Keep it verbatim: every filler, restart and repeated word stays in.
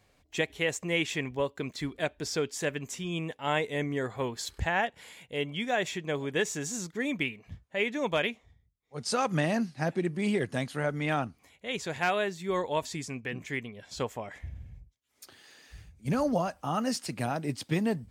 JetCast Nation, welcome to episode seventeen. I am your host, Pat, and you guys should know who this is. This is Green Bean. How you doing, buddy? What's up, man? Happy to be here. Thanks for having me on. Hey, so how has your off-season been treating you so far? You know what? Honest to God, it's been a